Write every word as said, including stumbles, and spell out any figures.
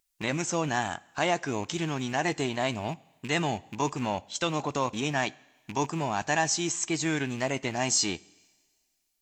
眠そうな。早く起きるのに慣れていないの？でも、僕も人のこと言えない。僕も新しいスケジュールに慣れてないし。